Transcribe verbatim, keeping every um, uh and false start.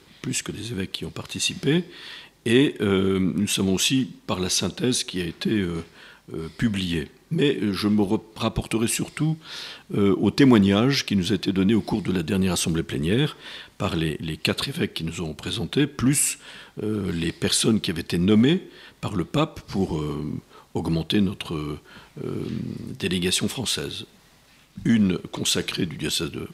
plus que des évêques qui ont participé. Et euh, nous savons aussi par la synthèse qui a été euh, euh, publiée. Mais je me rapporterai surtout euh, au témoignage qui nous a été donné au cours de la dernière assemblée plénière par les, les quatre évêques qui nous ont présentés, plus euh, les personnes qui avaient été nommées par le pape pour euh, augmenter notre euh, délégation française. Une consacrée du diocèse de